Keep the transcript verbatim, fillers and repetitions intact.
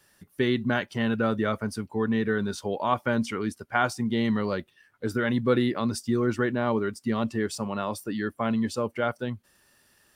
fade Matt Canada, the offensive coordinator, in this whole offense, or at least the passing game? Or like, is there anybody on the Steelers right now, whether it's Deontay or someone else, that you're finding yourself drafting?